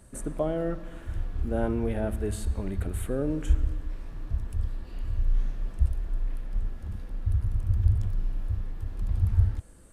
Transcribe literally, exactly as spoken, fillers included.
It's the buyer. Then we have this only confirmed.